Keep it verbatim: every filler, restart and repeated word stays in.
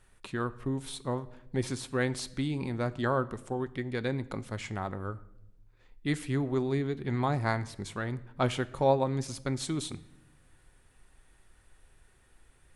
Cure proofs of Missus Vrain's being in that yard before we can get any confession out of her. If you will leave it in my hands, Miss Vrain, I shall call on Missus Bensusan.